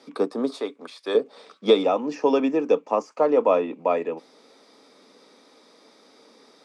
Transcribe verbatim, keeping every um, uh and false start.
dikkatimi çekmişti. Ya yanlış olabilir de Paskalya bay bayramı